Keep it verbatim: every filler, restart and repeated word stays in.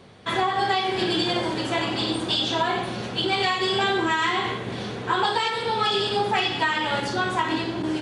Lahat po tayo pinili na tubig sa refilling station. Tingnan natin, ma'am, ha? Ang magkano po ngayon yung five gallons? Ma'am, sabi niyo po